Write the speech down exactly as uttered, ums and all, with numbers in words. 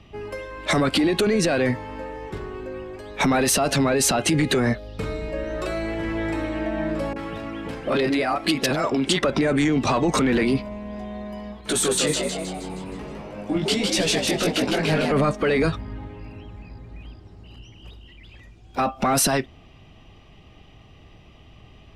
हम अकेले तो नहीं जा रहे, हमारे साथ हमारे साथी भी तो हैं। और यदि आपकी तरह उनकी पत्नियां भी यूं भावुक होने लगी तो सोचिए उनकी इच्छा शक्ति पर कितना गहरा प्रभाव पड़ेगा। आप मां साहिब